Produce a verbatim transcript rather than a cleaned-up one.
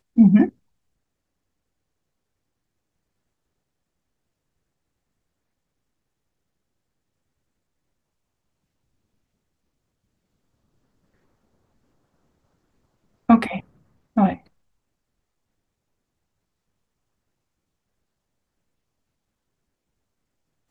Mhm. Ok, ouais.